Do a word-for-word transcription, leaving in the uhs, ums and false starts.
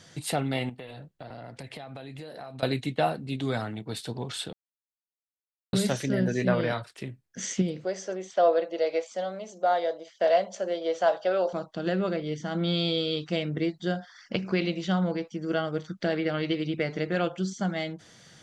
Inizialmente, eh, perché ha validi- ha validità di due anni questo corso. Stai Questo finendo di sì, laurearti. sì, questo ti stavo per dire che se non mi sbaglio, a differenza degli esami, perché avevo fatto all'epoca gli esami Cambridge e quelli diciamo che ti durano per tutta la vita, non li devi ripetere, però giustamente